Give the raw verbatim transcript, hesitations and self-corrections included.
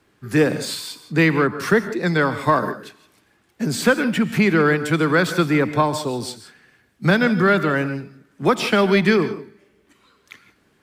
this, they were pricked in their heart, and said unto Peter and to the rest of the apostles, Men and brethren, what shall we do?